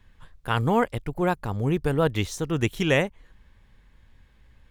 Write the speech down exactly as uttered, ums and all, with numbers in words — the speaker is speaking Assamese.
কাণৰ এটুকুৰা কামুৰি পেলোৱা দৃশ্যটো দেখিলে